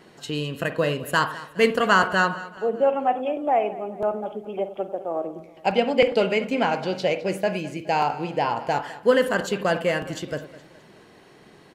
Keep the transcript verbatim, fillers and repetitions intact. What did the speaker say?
in frequenza. Ben trovata. Buongiorno Mariella e buongiorno a tutti gli ascoltatori. Abbiamo detto il venti maggio c'è questa visita guidata. Vuole farci qualche anticipazione?